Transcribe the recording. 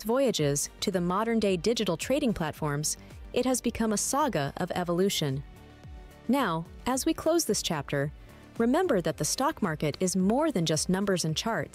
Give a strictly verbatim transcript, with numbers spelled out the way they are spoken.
voyages to the modern-day digital trading platforms, it has become a saga of evolution. Now, as we close this chapter, remember that the stock market is more than just numbers and charts.